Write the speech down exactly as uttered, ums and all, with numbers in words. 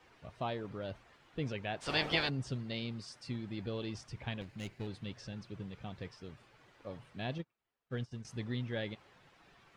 uh, fire breath, things like that. So they've given some names to the abilities to kind of make those make sense within the context of, of Magic. For instance, the green dragon